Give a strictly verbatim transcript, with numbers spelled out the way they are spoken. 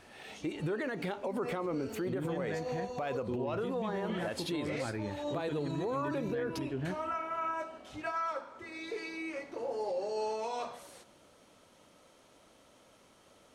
He, they're going to overcome him in three different ways. By the blood of the Lamb, that's Jesus. By the word of their teeth.